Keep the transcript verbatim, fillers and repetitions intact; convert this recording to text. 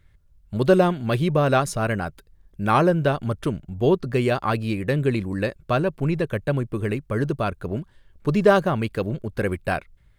முதலாம் மஹிபாலா சாரநாத், நாலந்தா மற்றும் போத் கயா ஆகிய இடங்களில் உள்ள பல புனித கட்டமைப்புகளை பழுதுபார்க்கவும், புதிதாக அமைக்கவும் உத்தரவிட்டார்.